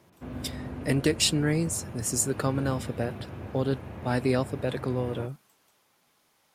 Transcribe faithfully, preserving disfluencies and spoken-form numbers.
In dictionaries, this is the common alphabet, ordered by the alphabetical order.